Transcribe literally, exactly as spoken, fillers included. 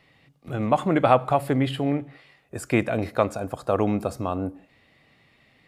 Macht man überhaupt Kaffeemischungen? Es geht eigentlich ganz einfach darum, dass man